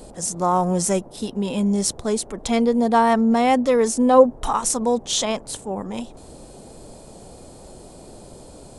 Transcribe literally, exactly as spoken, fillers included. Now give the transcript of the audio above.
As long as they keep me in this place pretending that I am mad, there is no possible chance for me.